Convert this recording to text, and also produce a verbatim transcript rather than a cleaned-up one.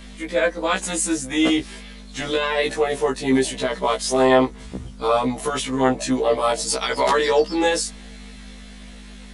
Mister Takabots, this is the July twenty fourteen Mister Takabot Slam. Um, first we're going to unbox this. I've already opened this.